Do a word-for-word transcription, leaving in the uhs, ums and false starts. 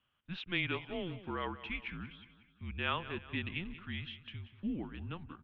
This made a home for our teachers, who now had been increased to four in number.